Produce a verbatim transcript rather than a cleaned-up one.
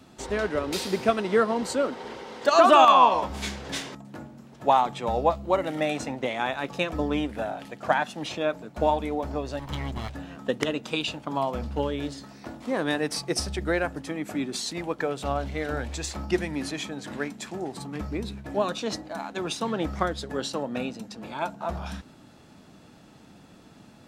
Snare drum. This will be coming to your home soon. Dozo! Wow, Joel, what, what an amazing day. I, I can't believe the, the craftsmanship, the quality of what goes in here, the, the dedication from all the employees. Yeah, man, it's, it's such a great opportunity for you to see what goes on here and just giving musicians great tools to make music. Well, it's just, uh, there were so many parts that were so amazing to me. I, I,